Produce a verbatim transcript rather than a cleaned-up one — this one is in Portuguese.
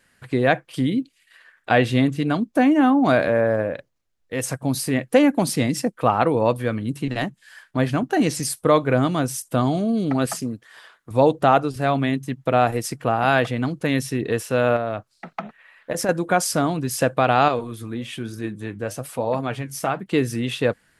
Porque aqui a gente não tem, não, é, é, essa consciência. Tem a consciência, claro, obviamente, né? Mas não tem esses programas tão, assim, voltados realmente para reciclagem, não tem esse, essa, essa educação de separar os lixos de, de- dessa forma. A gente sabe que existe.